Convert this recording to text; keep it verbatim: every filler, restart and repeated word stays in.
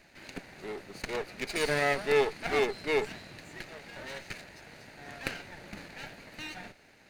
Good, good step. Get your head around. Good, good, good.